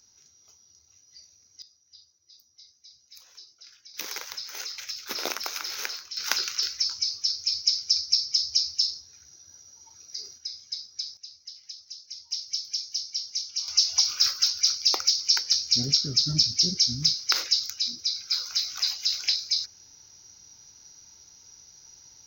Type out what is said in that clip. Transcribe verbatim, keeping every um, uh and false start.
Parece bastante cerca, ¿no?